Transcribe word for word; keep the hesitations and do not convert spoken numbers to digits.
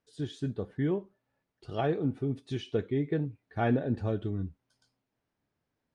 sind dafür, dreiundfünfzig dagegen, keine Enthaltungen.